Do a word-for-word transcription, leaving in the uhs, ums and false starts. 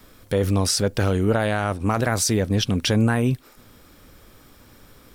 pevnosť svätého Juraja v Madrasi a v dnešnom Čennaji.